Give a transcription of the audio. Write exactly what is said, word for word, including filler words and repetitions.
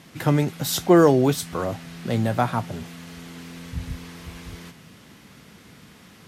Becoming a squirrel whisperer may never happen.